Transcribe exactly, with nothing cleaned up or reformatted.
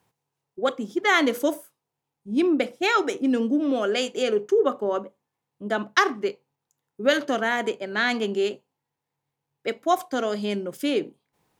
woti hitaande fof yimɓe heewɓe ina ngummoo leyɗeele tuubakooɓe ngam arde weltoraade e naange nge ɓe poftoroo heen no feewi.